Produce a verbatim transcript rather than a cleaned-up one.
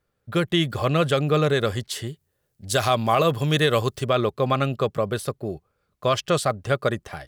ଗଟି ଘନ ଜଙ୍ଗଲରେ ରହିଛି, ଯାହା ମାଳଭୂମିରେ ରହୁଥିବା ଲୋକମାନଙ୍କ ପ୍ରବେଶକୁ କଷ୍ଟସାଧ୍ୟ କରିଥାଏ ।